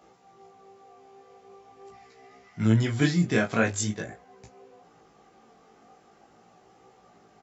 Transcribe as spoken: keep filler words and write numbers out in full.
ну не ври ты афродита